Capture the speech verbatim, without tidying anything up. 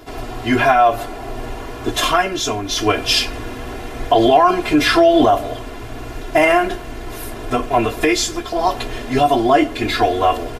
You have the time zone switch, alarm control level, and the, on the face of the clock, you have a light control level.